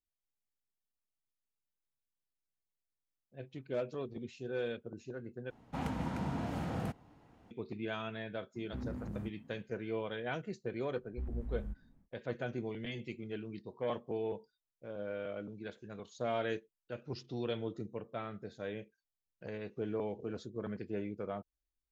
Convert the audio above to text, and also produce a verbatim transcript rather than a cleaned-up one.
È più che altro di riuscire, per riuscire a difendere quotidiane, darti una certa stabilità interiore e anche esteriore, perché comunque eh, fai tanti movimenti, quindi allunghi il tuo corpo, eh, allunghi la spina dorsale, la postura è molto importante, sai. Eh, quello, quello sicuramente ti aiuta tanto.